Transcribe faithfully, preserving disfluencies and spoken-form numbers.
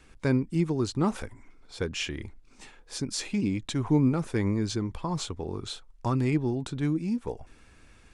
"Then evil is nothing," said she, "since he to whom nothing is impossible is unable to do evil."